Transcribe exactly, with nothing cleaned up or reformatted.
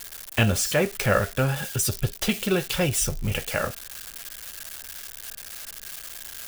An escape character is a particular case of meta character.